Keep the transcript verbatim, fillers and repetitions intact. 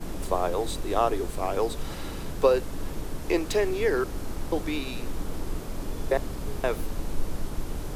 files, the audio files, but in ten years, it'll be have